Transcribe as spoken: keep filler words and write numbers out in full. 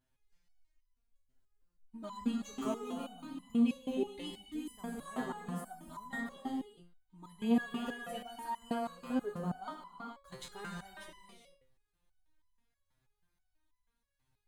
મારી ચૂકવણીને માહિતીને ખોટી રીતે સંભાળવાની સંભાવનાથી મને આ વિતરણ સેવા સાથે આગળ વધવામાં ખચકાટ થાય છે.